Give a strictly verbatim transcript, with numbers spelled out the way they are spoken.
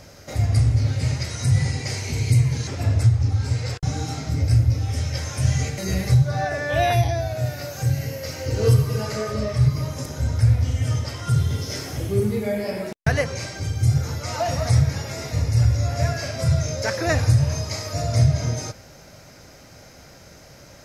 Dale. Cakep.